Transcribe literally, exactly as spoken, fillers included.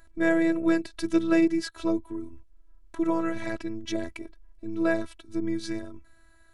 Marian went to the ladies' cloakroom, put on her hat and jacket, and left the museum.